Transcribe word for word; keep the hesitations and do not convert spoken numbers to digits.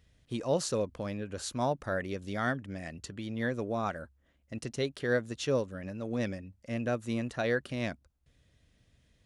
He also appointed a small party of the armed men to be near the water, and to take care of the children and the women and of the entire camp.